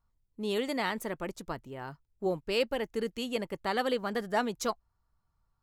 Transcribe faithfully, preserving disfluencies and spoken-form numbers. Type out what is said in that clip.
நீ எழுதின ஆன்ஸர படிச்சு பாத்தியா? உன் பேப்பர திருத்தி எனக்கு தலைவலி வந்தது தான் மிச்சம்.